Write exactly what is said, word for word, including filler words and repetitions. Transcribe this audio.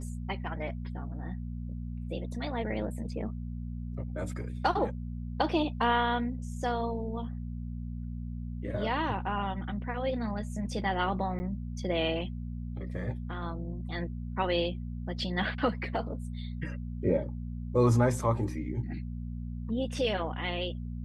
I found it, so I'm gonna save it to my library, listen to. Oh, that's good. Oh, yeah. Okay. Um, so yeah, yeah. Um, I'm probably gonna listen to that album today. Okay. Um, and probably let you know how it goes. Yeah. Well, it was nice talking to you. You too. I